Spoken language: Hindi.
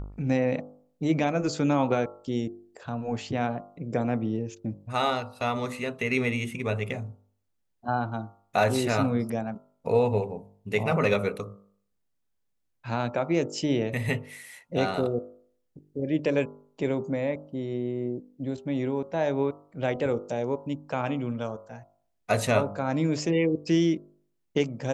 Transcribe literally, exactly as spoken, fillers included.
ने ये गाना तो सुना होगा कि खामोशियां, एक गाना भी है इसमें। हाँ, खामोशियां तेरी मेरी इसी की बात है क्या? हाँ हाँ, ये अच्छा। इसी मूवी का गाना। ओहो हो, देखना और पड़ेगा फिर तो। हाँ, काफी अच्छी है। एक हाँ। स्टोरी टेलर के रूप में है कि जो उसमें हीरो होता है वो राइटर होता है, वो अपनी कहानी ढूंढ रहा होता है। अच्छा। और कहानी उसे उसी एक घर